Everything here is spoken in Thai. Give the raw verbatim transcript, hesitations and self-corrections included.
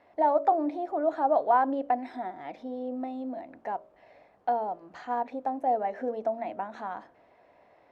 แล้วตรงที่คุณลูกค้าบอกว่ามีปัญหาที่ไม่เหมือนกับเอ่อภาพที่ตั้งใจไว้คือมีตรงไหนบ้างคะ